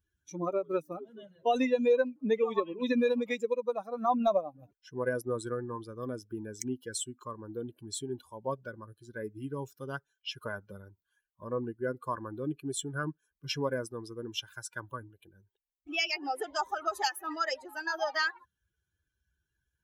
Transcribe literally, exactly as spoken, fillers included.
شماره برسان حالی جمیرم نگه او جبر او جمیرم میگه جبر و بالاخره نام نبرم. شماری از ناظران نامزدان از بی‌نظمی که از سوی کارمندان کمیسیون انتخابات در مراکز رایدهی را افتاده شکایت دارند. آنان میگویند کارمندان کمیسیون هم به شماری از نامزدان مشخص کمپاین میکنند. یک ناظر داخل باشه اصلا ما را اجازه ندادن.